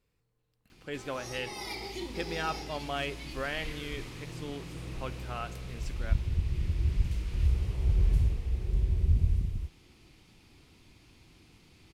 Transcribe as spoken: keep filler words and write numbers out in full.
please go ahead, hit me up on my brand new Pixel Podcast Instagram.